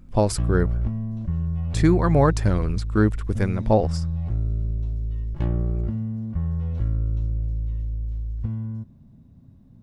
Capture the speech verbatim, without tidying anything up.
Pulse group. Two or more tones grouped within the pulse.